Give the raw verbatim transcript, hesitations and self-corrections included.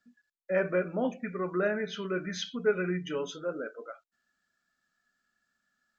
ebbe molti problemi sulle dispute religiose dell'epoca.